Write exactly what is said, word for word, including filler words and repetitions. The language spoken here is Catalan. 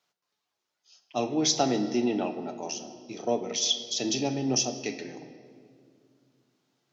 Algú està mentint en alguna cosa i Roberts senzillament no sap què creu.